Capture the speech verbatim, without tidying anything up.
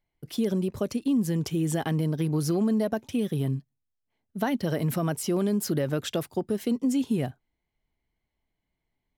blockieren die Proteinsynthese an den Ribosomen der Bakterien. Weitere Informationen zu der Wirkstoffgruppe finden Sie hier.